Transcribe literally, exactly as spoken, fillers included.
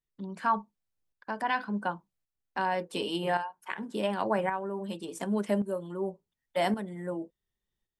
Ừm, không, ơ, cái đó không cần. Ờ, chị, ờ, sẵn chị đang ở quầy rau luôn thì chị sẽ mua thêm gừng luôn để mình luộc.